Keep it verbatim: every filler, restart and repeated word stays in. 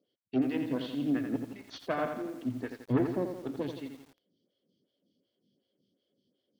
In den verschiedenen Mitgliedstaaten gibt es äußerst unterschiedliche